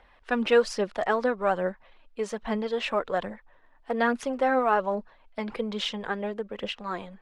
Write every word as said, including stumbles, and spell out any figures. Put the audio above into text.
From Joseph, the elder brother, is appended a short letter, announcing their arrival and condition under the British Lion.